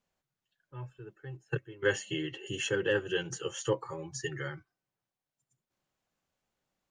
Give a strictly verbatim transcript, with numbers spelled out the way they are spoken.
After the prince had been rescued, he showed evidence of Stockholm Syndrome.